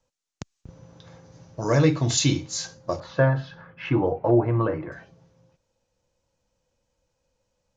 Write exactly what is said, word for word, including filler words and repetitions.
Morelli concedes, but says she will owe him later.